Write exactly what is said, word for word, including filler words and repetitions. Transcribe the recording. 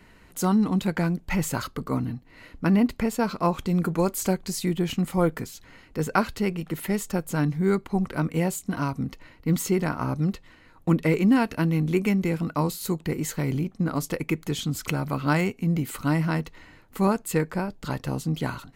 Sonnenuntergang Pessach begonnen. Man nennt Pessach auch den Geburtstag des jüdischen Volkes. Das achttägige Fest hat seinen Höhepunkt am ersten Abend, dem Sederabend, und erinnert an den legendären Auszug der Israeliten aus der ägyptischen Sklaverei in die Freiheit vor circa dreitausend Jahren.